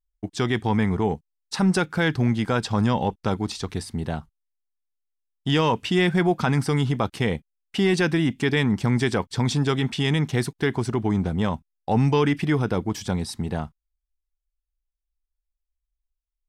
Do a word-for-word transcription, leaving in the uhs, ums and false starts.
목적의 범행으로 참작할 동기가 전혀 없다고 지적했습니다. 이어 피해 회복 가능성이 희박해 피해자들이 입게 된 경제적, 정신적인 피해는 계속될 것으로 보인다며 엄벌이 필요하다고 주장했습니다.